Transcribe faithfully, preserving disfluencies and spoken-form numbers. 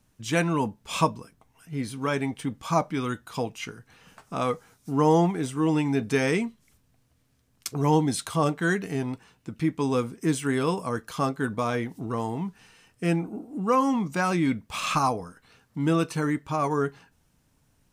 general public. He's writing to popular culture. Uh, Rome is ruling the day. Rome is conquered, and the people of Israel are conquered by Rome. And Rome valued power, military power,